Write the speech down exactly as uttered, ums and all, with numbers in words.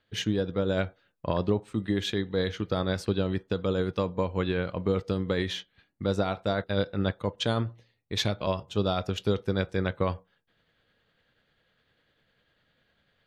süllyedt bele a drogfüggőségbe, és utána ez hogyan vitte bele őt abba, hogy a börtönbe is bezárták ennek kapcsán, és hát a csodálatos történetének a